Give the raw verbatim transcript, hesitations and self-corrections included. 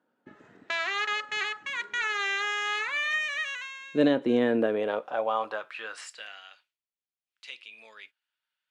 Then at the end, I mean, I, I wound up just uh, taking more